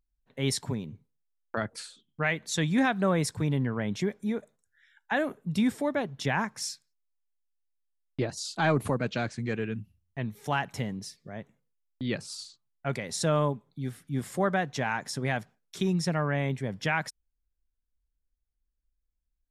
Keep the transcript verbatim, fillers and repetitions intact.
ace queen. Correct. Right. So you have no ace queen in your range. You you I don't do you four bet jacks? Yes, I would four bet jacks and get it in. And flat tens, right? Yes. Okay, so you've you four bet jacks. So we have kings in our range. We have jacks.